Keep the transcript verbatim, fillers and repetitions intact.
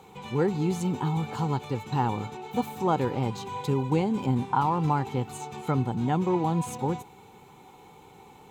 We're using our collective power, the Flutter Edge, to win in our markets from the number one sports